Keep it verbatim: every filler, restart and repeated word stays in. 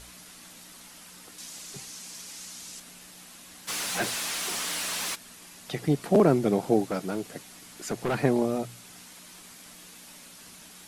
逆にポーランドの方がなんかそこら辺は